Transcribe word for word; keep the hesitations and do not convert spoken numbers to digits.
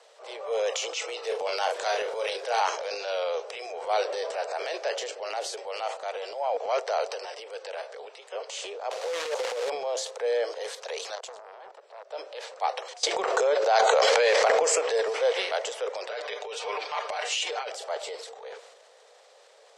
cinci mii de bolnavi care vor intra în primul val de tratament. Acești bolnavi sunt bolnavi care nu au o altă alternativă terapeutică și apoi hotărâm spre F trei. În acest moment tratăm F patru. Sigur că dacă pe parcursul derulării acestor contracte cost-volum apar și alți pacienți cu F